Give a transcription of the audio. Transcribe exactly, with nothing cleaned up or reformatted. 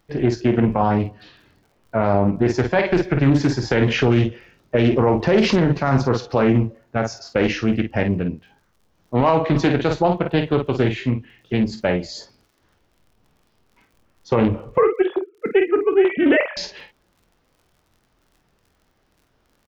is given by um, this effect. This produces essentially a rotation in the transverse plane that's spatially dependent. And I'll consider just one particular position in space. So in particular position X,